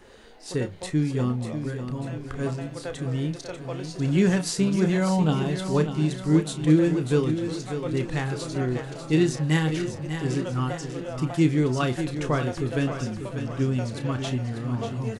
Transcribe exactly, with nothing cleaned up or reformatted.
said two young Breton peasants to me. When you have seen with your own eyes what these brutes do in the villages they pass through, it is natural, is it not, to give your life to try to prevent them from doing as much in your own home.